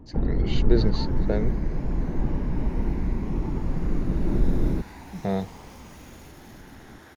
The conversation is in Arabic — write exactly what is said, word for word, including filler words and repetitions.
مش بيزنس، فاهم؟ اه